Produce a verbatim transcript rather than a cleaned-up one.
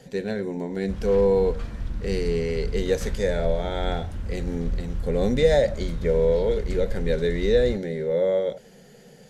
En algún momento eh, ella se quedaba en, en Colombia y yo iba a cambiar de vida y me iba